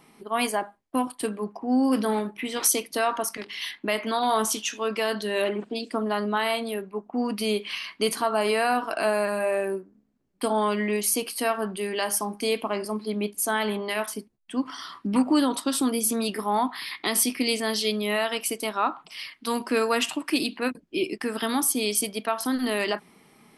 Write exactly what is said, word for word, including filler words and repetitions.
migrants, ils apportent beaucoup dans plusieurs secteurs parce que maintenant, si tu regardes euh, les pays comme l'Allemagne, beaucoup des, des travailleurs euh, dans le secteur de la santé, par exemple les médecins, les nurses et tout, beaucoup d'entre eux sont des immigrants, ainsi que les ingénieurs, et cetera. Donc, euh, ouais, je trouve qu'ils peuvent, et que vraiment, c'est, c'est des personnes, euh, la